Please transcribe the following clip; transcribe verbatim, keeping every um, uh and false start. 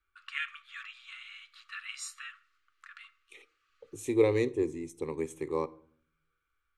Che migliorie gli dareste? Capì? Sicuramente esistono queste cose.